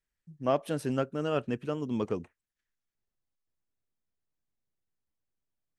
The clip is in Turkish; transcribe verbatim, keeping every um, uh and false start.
Ne yapacaksın? Senin aklına ne var? Ne planladın bakalım?